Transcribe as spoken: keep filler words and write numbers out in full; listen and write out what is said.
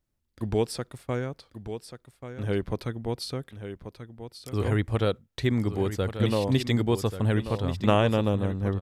Geburtstag gefeiert. Geburtstag gefeiert. Ein Harry Potter Geburtstag. Ein Harry Potter Geburtstag. Also Harry Potter Themengeburtstag. Also Harry Potter, nicht, genau. nicht den Geburtstag von Harry genau. Potter. Nein, nein, nein, nein. Harry